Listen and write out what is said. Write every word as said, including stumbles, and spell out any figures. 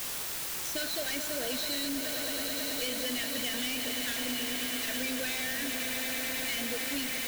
Social isolation is an epidemic. It's happening everywhere, and we